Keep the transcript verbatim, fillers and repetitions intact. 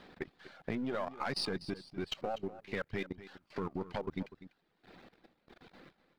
And, you know, I said this, this fall campaign for Republican